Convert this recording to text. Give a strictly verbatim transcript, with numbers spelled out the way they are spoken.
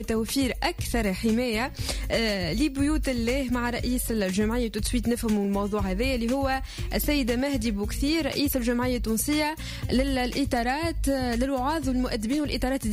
توفير أكثر حماية لبيوت الله مع رئيس الجمعية. تسويت نفهم الموضوع هذا اللي هو السيدة مهدي بوكثير رئيس الجمعية التونسية للإطارات للوعاظ والمؤدبين والإطارات